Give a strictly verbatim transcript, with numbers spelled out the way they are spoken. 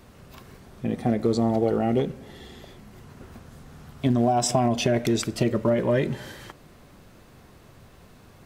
and it kind of goes on all the way around it. And the last final check is to take a bright light